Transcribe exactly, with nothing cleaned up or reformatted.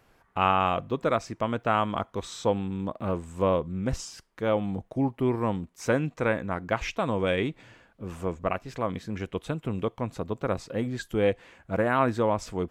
A doteraz si pamätám, ako som v mestskom kultúrnom centre na Gaštanovej v, v Bratislave, myslím, že to centrum dokonca doteraz existuje, realizoval svoj